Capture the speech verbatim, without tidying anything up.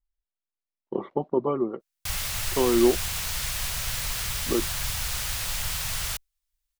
Franchement, pas mal, ouais. Tu raison. Bah